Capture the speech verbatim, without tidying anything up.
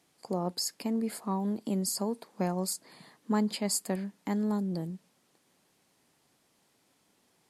Clubs can be found in South Wales, Manchester and London.